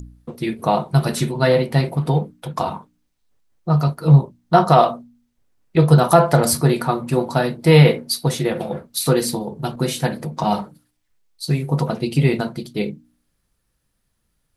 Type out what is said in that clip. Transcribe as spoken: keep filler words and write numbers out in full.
っていうか、なんか自分がやりたいこととか、なんか、うん、なんか良くなかったらすぐに環境を変えて、少しでもストレスをなくしたりとか、そういうことができるようになってきて、